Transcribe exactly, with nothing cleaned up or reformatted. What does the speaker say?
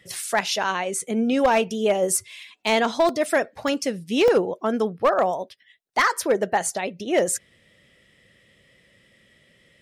fresh eyes and new ideas and a whole different point of view on the world. That's where the best ideas